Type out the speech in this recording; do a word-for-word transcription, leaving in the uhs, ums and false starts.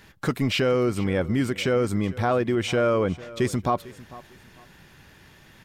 cooking shows, and we have music shows, and me and Pally do a show, and Jason Pops.